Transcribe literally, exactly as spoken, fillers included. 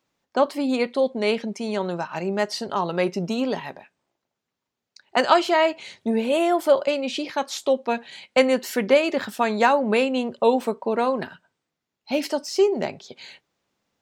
dat we hier tot negentien januari met z'n allen mee te dealen hebben. En als jij nu heel veel energie gaat stoppen in het verdedigen van jouw mening over corona, heeft dat zin, denk je?